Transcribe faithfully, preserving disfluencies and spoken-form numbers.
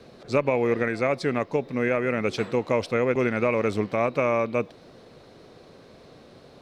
Zabavu i organizaciju na kopnu i ja vjerujem da će to, kao što je ove godine dalo rezultata, dati